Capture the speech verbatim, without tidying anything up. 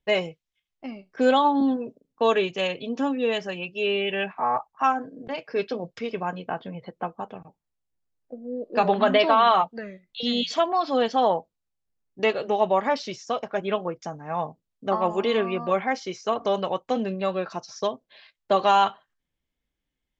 네. 예. 그런 거를 이제 인터뷰에서 얘기를 하 하는데 그게 좀 어필이 많이 나중에 됐다고 하더라고요. 오. 그러니까 오 뭔가 완전 내가 네. 이 예. 사무소에서 "내가 너가 뭘 할 수 있어?" 약간 이런 거 있잖아요. "너가 우리를 위해 뭘 아. 할 수 있어? 너는 어떤 능력을 가졌어? 너가"